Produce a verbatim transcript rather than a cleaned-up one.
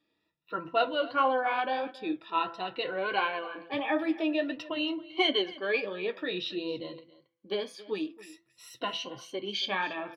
From Pueblo, Colorado to Pawtucket, Rhode Island, and everything in between, it is greatly appreciated. This week's special city shoutouts